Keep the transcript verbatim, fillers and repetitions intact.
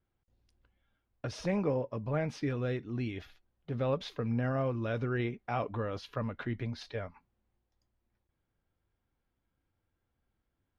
A single oblanceolate leaf develops from narrow, leathery outgrowths from a creeping stem.